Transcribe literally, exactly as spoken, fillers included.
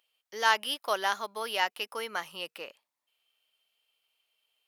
লাগি কলা হব ইয়াকে কৈ মাহীয়েকে